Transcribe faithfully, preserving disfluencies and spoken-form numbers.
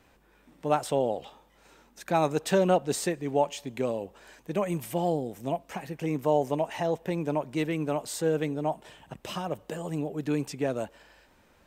But that's all. It's kind of they turn up, they sit, they watch, they go. They're not involved. They're not practically involved. They're not helping. They're not giving. They're not serving. They're not a part of building what we're doing together.